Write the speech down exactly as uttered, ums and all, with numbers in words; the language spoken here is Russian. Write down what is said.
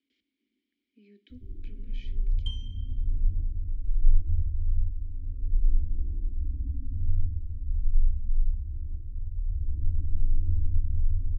ютуб про машинки.